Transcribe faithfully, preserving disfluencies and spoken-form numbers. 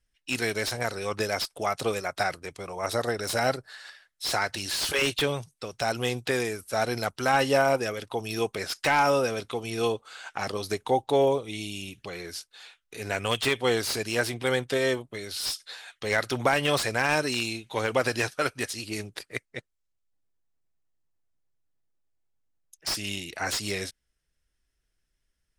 y regresan alrededor de las cuatro de la tarde, pero vas a regresar satisfecho totalmente de estar en la playa, de haber comido pescado, de haber comido arroz de coco y pues en la noche pues sería simplemente pues pegarte un baño, cenar y coger baterías para el día siguiente. Sí, así es.